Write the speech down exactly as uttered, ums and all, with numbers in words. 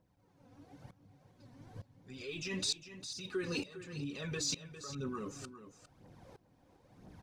The agent secretly entered the embassy from the roof.